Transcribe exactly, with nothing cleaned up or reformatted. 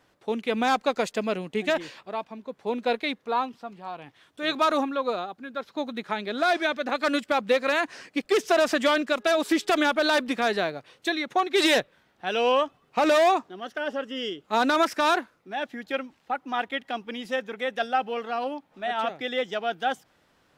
Phone किया, मैं आपका कस्टमर हूँ, ठीक है, और आप हमको फ़ोन करके ये प्लान समझा रहे हैं, तो एक बार हम लोग अपने दर्शकों को दिखाएंगे लाइव। यहाँ पे ढाका न्यूज़ पे आप देख रहे हैं कि किस तरह से ज्वाइन करते हैं, वो सिस्टम यहाँ पे लाइव दिखाया जाएगा। चलिए फ़ोन कीजिए। हेलो हेलो, नमस्कार सर जी। हाँ नमस्कार, मैं फ्यूचर फक मार्केट कंपनी से दुर्गेश दल्ला बोल रहा हूँ। मैं अच्छा। आपके लिए ज़बरदस्त